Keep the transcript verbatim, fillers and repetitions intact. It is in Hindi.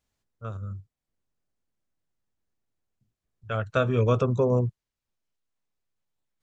हाँ हाँ। डांटता भी होगा तुमको वो।